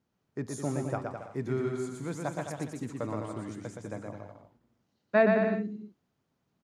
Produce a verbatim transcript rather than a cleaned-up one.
et de son état, et de, si tu veux, sa perspective quoi, dans l'absolu. Je sais pas si t'es d'accord. Bah,